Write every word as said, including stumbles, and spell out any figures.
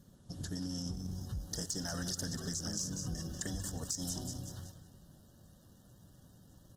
In twenty thirteen, I registered the business. In twenty fourteen,